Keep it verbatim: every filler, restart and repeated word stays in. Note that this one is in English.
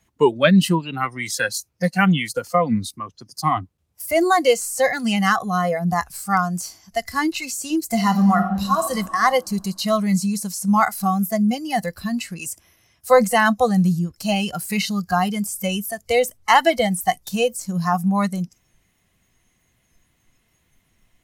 But when children have recess, they can use their phones most of the time. Finland is certainly an outlier on that front. The country seems to have a more positive attitude to children's use of smartphones than many other countries. For example, in the U K, official guidance states that there's evidence that kids who have more than